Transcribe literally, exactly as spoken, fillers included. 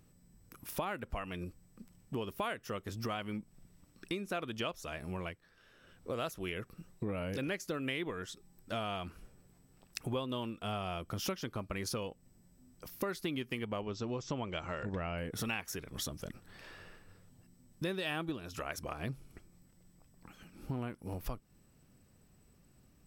fire department, well, the fire truck is driving inside of the job site, and we're like, well, that's weird. Right. The next door neighbors, uh, well-known uh, construction company, so first thing you think about was, well, someone got hurt. Right. It's an accident or something. Then the ambulance drives by. We're like, well, fuck.